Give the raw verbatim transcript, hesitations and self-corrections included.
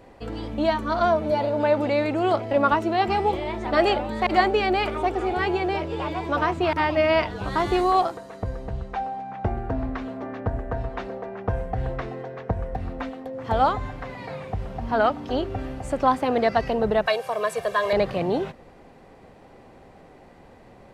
Iya, heeh, nyari rumah Ibu Dewi dulu. Terima kasih banyak ya, Bu. Nanti saya ganti ya, Nek. Saya kesini lagi ya, Nek. Makasih ya, Nek. Makasih, Bu. Halo? Halo, Ki. Setelah saya mendapatkan beberapa informasi tentang Nenek Kenny,